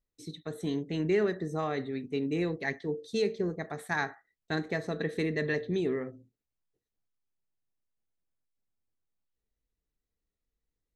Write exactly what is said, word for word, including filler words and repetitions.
Se, tipo assim, entendeu o episódio, entendeu aqui, o que aquilo quer passar, tanto que a sua preferida é Black Mirror.